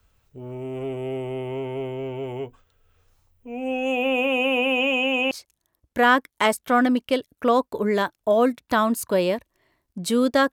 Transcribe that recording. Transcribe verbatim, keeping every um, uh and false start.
Prague astronomical clock ഉള്ള old town square, ജൂത